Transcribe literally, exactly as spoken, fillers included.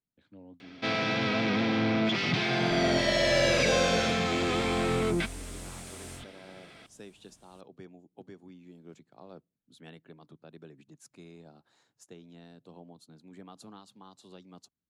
Teknologi. Které se ještě stále objevují, že někdo říká, ale změny klimatu tady byly vždycky a stejně toho moc nezmůžeme. A co nás má co zajímat,